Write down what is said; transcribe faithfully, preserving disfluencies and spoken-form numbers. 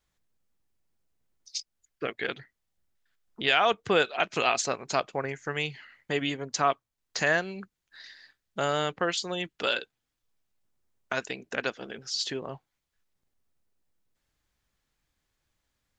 So good. Yeah, I would put I'd put Asta in the top twenty for me. Maybe even top ten, uh, personally, but I think I definitely think this is too low.